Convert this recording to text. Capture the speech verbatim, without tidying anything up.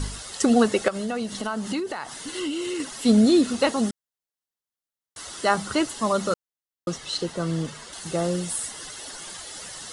Tout le monde était comme, no, you cannot do that. Fini, il faut que t'attendes. Puis après, tu prendras ton... Puis j'étais comme, guys...